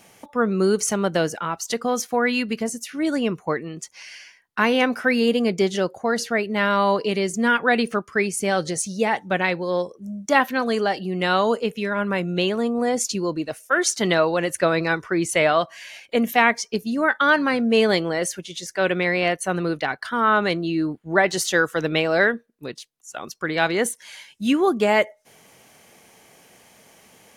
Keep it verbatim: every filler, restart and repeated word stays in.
remove some of those obstacles for you because it's really important. I am creating a digital course right now. It is not ready for pre-sale just yet, but I will definitely let you know. If you're on my mailing list, you will be the first to know when it's going on pre-sale. In fact, if you are on my mailing list, which you just go to mariettes on the move dot com and you register for the mailer, which sounds pretty obvious, you will get